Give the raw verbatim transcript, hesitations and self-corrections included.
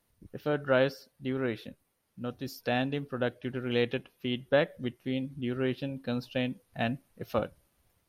Effort drives duration, notwithstanding productivity-related feedback between duration constraint and effort.